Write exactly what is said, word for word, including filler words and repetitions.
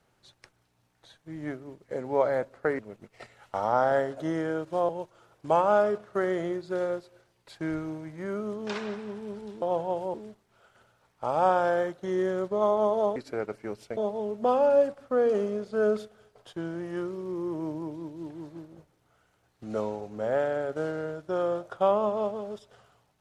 to you. And we'll add praise with me. I give all my praises to you. All I give all, he said, if you'll sing, all my praises to you. No matter the cost